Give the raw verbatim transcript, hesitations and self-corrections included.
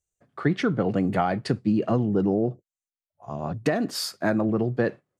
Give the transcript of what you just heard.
creature building guide to be a little uh, dense and a little bit